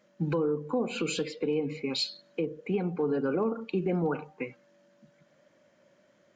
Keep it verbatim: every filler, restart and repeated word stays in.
Volcó sus experiencias en tiempo de dolor y de muerte.